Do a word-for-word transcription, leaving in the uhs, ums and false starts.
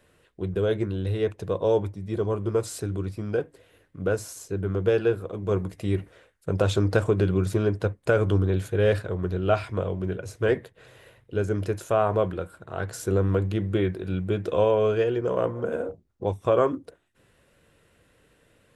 والدواجن اللي هي بتبقى اه بتدينا برضو نفس البروتين ده، بس بمبالغ اكبر بكتير. فانت عشان تاخد البروتين اللي انت بتاخده من الفراخ او من اللحمة او من الاسماك لازم تدفع مبلغ، عكس لما تجيب بيض. البيض اه غالي نوعا ما مؤخرا.